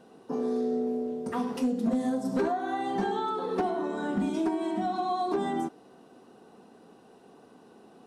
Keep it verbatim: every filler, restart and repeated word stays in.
I could melt by the morning.